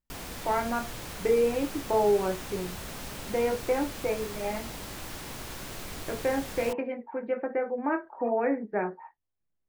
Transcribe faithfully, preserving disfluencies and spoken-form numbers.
forma bem boa, assim. Daí eu pensei, né? Eu pensei que a gente podia fazer alguma coisa